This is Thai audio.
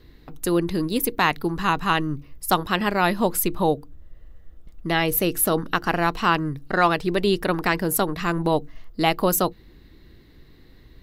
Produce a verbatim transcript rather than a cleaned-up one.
จนถึงยี่สิบแปดกุมภาพันธ์สองพันห้าร้อยหกสิบหกนายเสกสมอัครพันธ์รองอธิบดีกรมการขนส่งทางบกและโฆษก